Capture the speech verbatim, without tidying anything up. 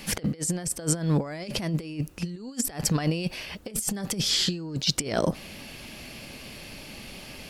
if the business doesn't work and they lose that money, it's not a huge deal.